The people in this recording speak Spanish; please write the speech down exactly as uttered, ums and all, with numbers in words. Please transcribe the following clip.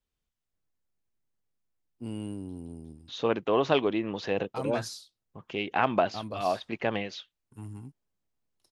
Mm, Sobre todo los algoritmos, ¿se recuerda? ambas, Ok, ambas. Wow, ambas. explícame eso. Ujú.